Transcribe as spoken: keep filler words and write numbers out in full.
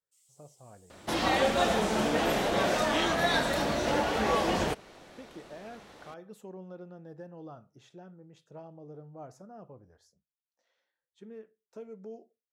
hassas hale Peki eğer kaygı sorunlarına neden olan işlenmemiş travmaların varsa ne yapabilirsin? Şimdi tabii bu